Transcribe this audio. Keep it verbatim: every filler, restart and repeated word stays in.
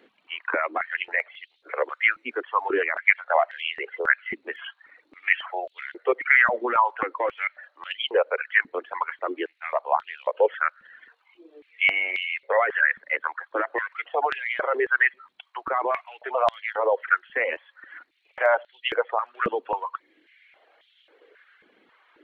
i que va tenir un èxit relatiu i que ens va morir la guerra, aquesta que va tenir un èxit més, més fulgurant. Tot i que hi ha alguna altra cosa marina, per exemple, em sembla que està ambientada a Blanes, la Tossa, i, però vaja, és, és amb castellà, però el que ens va morir la guerra, a més a més, tocava el tema de la guerra del francès, que es podia agafar amb una doble lectura.